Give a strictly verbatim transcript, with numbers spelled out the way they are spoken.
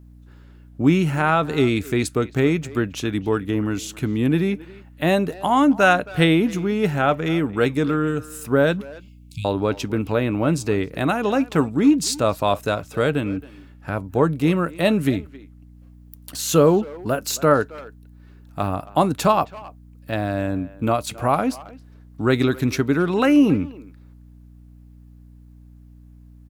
We have a Facebook page, Bridge City Board Gamers Community, and on that page we have a regular thread called What You've Been Playing Wednesday, and I like to read stuff off that thread and have board gamer envy. So let's start. Uh, on the top, and not surprised, regular contributor Lane.